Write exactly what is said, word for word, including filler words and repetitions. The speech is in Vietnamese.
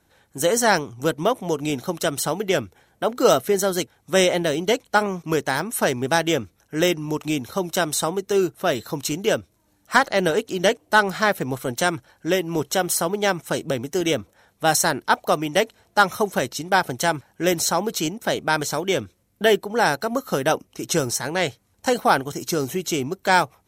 dễ dàng vượt mốc một nghìn không trăm sáu mươi điểm. Đóng cửa phiên giao dịch, vê en Index tăng mười tám phẩy mười ba điểm lên một nghìn không trăm sáu mươi tư phẩy không chín điểm. hát en ích Index tăng hai phẩy một phần trăm lên một trăm sáu mươi lăm phẩy bảy mươi tư điểm và sàn Upcom Index tăng không phẩy chín mươi ba phần trăm lên sáu mươi chín phẩy ba mươi sáu điểm. Đây cũng là các mức khởi động thị trường sáng nay. Thanh khoản của thị trường duy trì mức cao